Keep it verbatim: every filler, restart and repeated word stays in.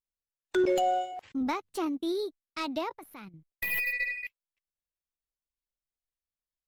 Mbak cantik, ada pesan.